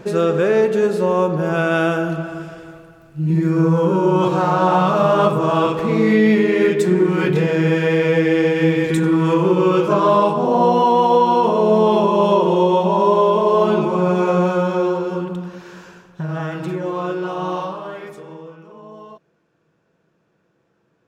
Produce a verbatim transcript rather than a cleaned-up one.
of ages, amen. You have appeared today to the whole world, and your light, O Lord.